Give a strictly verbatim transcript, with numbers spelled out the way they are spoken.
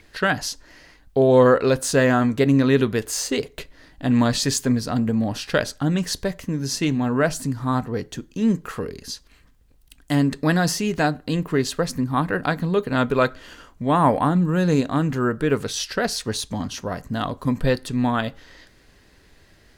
stress. Or let's say I'm getting a little bit sick and my system is under more stress. I'm expecting to see my resting heart rate to increase. And when I see that increased resting heart rate, I can look at it and I'll be like, wow, I'm really under a bit of a stress response right now compared to my